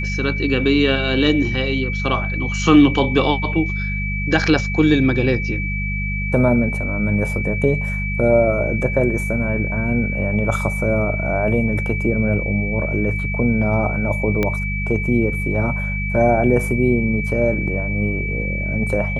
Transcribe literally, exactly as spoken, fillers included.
تأثيرات إيجابية لا نهائية بصراحة يعني، وخصوصا إن تطبيقاته داخلة في كل المجالات يعني. تماما تماما يا صديقي. فالذكاء الاصطناعي الآن يعني لخص علينا الكثير من الأمور التي كنا نأخذ وقت كثير فيها. فعلى سبيل المثال يعني أنت